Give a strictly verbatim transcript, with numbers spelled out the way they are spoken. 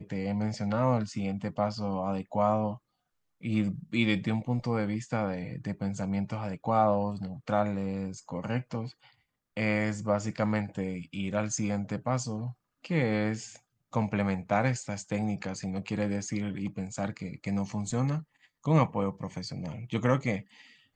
te he mencionado, el siguiente paso adecuado y, y desde un punto de vista de, de pensamientos adecuados, neutrales, correctos, es básicamente ir al siguiente paso, que es complementar estas técnicas, si no quiere decir y pensar que, que no funciona, con apoyo profesional. Yo creo que